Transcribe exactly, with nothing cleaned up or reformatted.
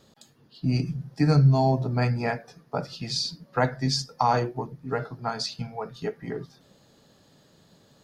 He didn't know the man yet, but his practiced eye would recognize him when he appeared.